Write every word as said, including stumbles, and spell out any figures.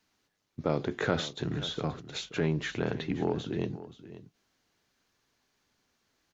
about the customs of the strange land he was in.